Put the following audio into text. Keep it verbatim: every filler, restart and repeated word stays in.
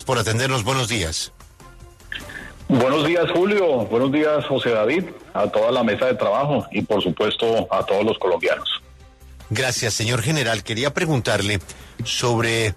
por atendernos. Buenos días. Buenos días, Julio. Buenos días, José David, a toda la mesa de trabajo y, por supuesto, a todos los colombianos. Gracias, señor general. Quería preguntarle sobre